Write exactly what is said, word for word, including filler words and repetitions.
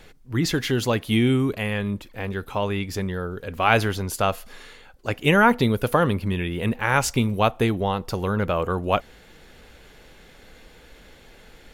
researchers like you and and your colleagues and your advisors and stuff, like interacting with the farming community and asking what they want to learn about or what